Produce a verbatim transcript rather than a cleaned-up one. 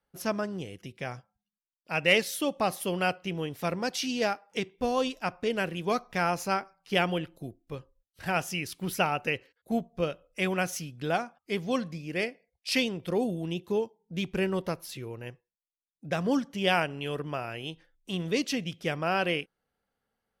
magnetica. Adesso passo un attimo in farmacia e poi appena arrivo a casa chiamo il C U P. Ah sì, scusate, C U P è una sigla e vuol dire Centro Unico di Prenotazione. Da molti anni ormai, invece di chiamare